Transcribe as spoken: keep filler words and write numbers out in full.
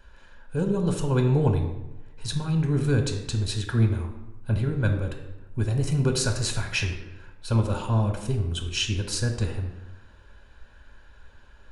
Early on the following morning, his mind reverted to Missus Greenow, and he remembered, with anything but satisfaction, some of the hard things which she had said to him.